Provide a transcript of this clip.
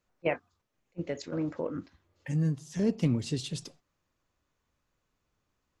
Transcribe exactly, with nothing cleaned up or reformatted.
Yeah, I think that's really important. And then the third thing, which is just